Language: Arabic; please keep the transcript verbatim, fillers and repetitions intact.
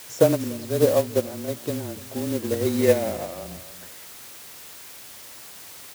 بس انا بالنسبه لي افضل اماكن هتكون اللي هي